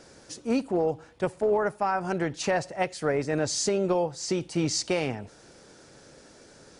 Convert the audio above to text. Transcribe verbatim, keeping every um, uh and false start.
equal to four to five hundred chest x-rays in a single C T scan.